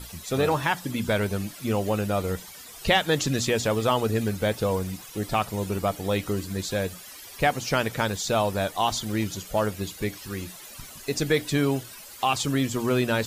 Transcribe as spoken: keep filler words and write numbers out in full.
So they don't have to be better than, you know, one another. Cat mentioned this yesterday. I was on with him and Beto, and we were talking a little bit about the Lakers, and they said Cat was trying to kind of sell that Austin Reeves is part of this big three. It's a big two. Austin Reeves is a really nice